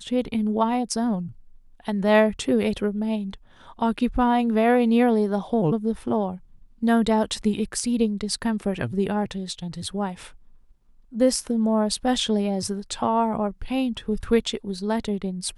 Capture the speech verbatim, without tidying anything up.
stood in Wyatt's own, and there too it remained, occupying very nearly the whole of the floor, no doubt to the exceeding discomfort of the artist and his wife. This the more especially as the tar or paint with which it was lettered in